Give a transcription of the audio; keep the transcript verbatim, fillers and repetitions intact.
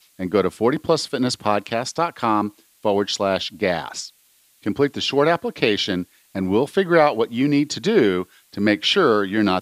and go to forty plus fitness podcast dot com forward slash gas. Complete the short application, and we'll figure out what you need to do to make sure you're not